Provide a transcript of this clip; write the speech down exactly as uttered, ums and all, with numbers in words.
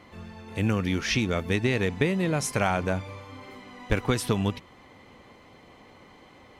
e non riusciva a vedere bene la strada. Per questo motivo